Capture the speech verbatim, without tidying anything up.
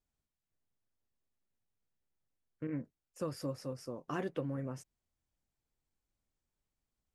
うん。そうそうそうそう。あると思います。